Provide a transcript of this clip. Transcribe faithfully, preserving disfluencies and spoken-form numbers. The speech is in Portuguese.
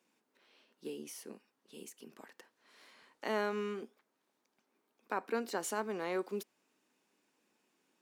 E é isso, e é isso que importa. Um, pá, pronto, já sabem, não é? Eu comecei